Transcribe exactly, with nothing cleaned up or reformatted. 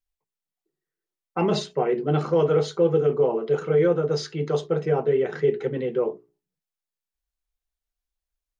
Am ysbaid, mynychodd yr ysgol feddygol a dechreuodd addysgu dosbarthiadau iechyd cymunedol.